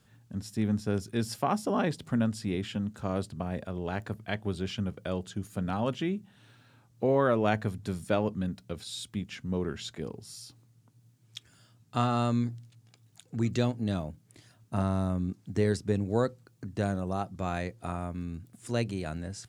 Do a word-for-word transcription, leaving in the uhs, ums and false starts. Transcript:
And Stephen says, is fossilized pronunciation caused by a lack of acquisition of L two phonology or a lack of development of speech motor skills? Um, we don't know. Um, there's been work done a lot by um, Flegge on this,